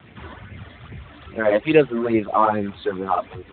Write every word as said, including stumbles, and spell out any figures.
Alright, if he doesn't leave, I'm super hot.